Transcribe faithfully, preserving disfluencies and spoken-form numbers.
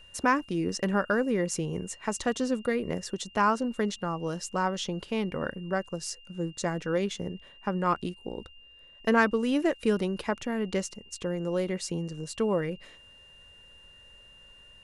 Matthews, in her earlier scenes, has touches of greatness which a thousand French novelists lavishing candor and reckless of exaggeration have not equaled, and I believe that Fielding kept her at a distance during the later scenes of the story,